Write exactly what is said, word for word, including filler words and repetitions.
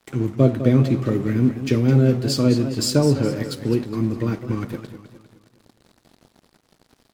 of a bug bounty program, Joanna decided to sell her exploit on the black market.